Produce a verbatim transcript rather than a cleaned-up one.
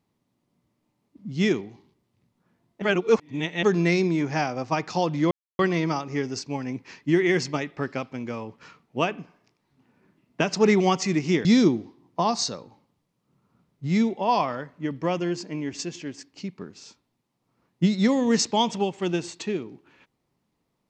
You, whatever name you have, if I called your name out here this morning, your ears might perk up and go, what? That's what he wants you to hear. You also, you are your brothers and your sisters' keepers. You're responsible for this too.